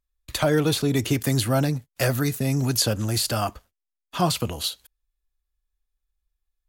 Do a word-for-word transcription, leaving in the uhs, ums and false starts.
tirelessly to keep things running, everything would suddenly stop. Hospitals,